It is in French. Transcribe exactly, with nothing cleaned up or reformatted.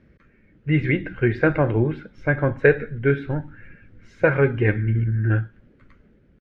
dix-huit rue Sainte-Androusse, cinquante-sept, deux cents, Sarreguemines